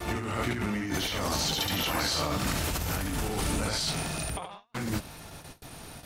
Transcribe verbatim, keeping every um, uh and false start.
You have given me the chance to teach my son an important lesson.